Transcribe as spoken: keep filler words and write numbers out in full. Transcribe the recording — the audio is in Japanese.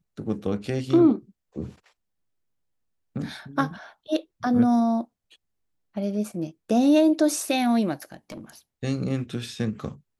ってことは景品、うん。あ、え、あの、あれですね。田園都市線を今使ってます。田園都市線か。